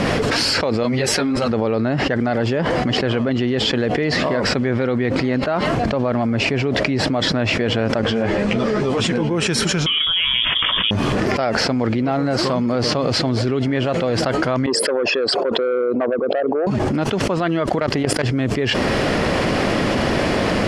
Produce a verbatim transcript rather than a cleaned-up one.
schodzą. Jestem zadowolony jak na razie. Myślę, że będzie jeszcze lepiej, jak sobie wyrobię klienta. Towar mamy świeżutki, smaczne, świeże, także... No, no właśnie po głosie słyszę, że... Tak, są oryginalne, są, są, są z Ludźmierza, to jest taka miejscowość spod Nowego Targu. No tu w Poznaniu akurat jesteśmy pierwsi.